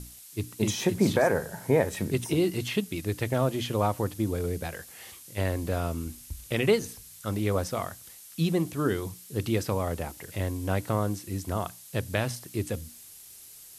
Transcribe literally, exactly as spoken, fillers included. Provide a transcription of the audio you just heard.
It, it, it should be better. Yeah, it should be. It, it, it should be. The technology should allow for it to be way, way better. And um, and it is on the E O S R, even through the D S L R adapter. And Nikon's is not. At best, it's a